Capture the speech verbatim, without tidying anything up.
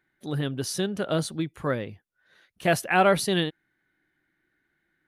Bethlehem, to send to us, we pray. Cast out our sin and